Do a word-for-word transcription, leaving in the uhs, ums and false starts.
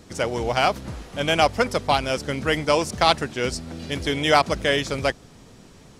that we will have. And then our printer partners can bring those cartridges into new applications like